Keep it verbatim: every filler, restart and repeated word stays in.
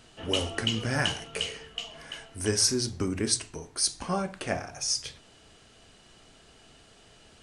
Welcome back. This is Buddhist Books Podcast.